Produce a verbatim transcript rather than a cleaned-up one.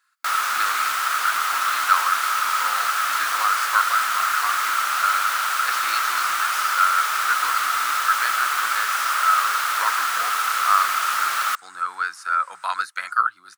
Obama's banker. He was